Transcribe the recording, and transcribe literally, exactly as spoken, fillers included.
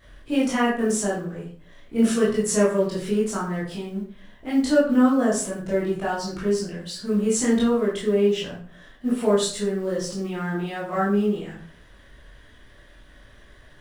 He attacked them suddenly, inflicted several defeats on their king, and took no less than thirty thousand prisoners, whom he sent over to Asia and forced to enlist in the army of Armenia.